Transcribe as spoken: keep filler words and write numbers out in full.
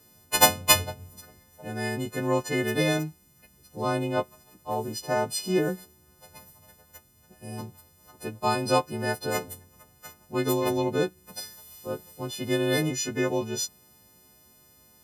And then you can rotate it in, lining up all these tabs here. And if it binds up, you may have to wiggle it a little bit. But once you get it in, you should be able to just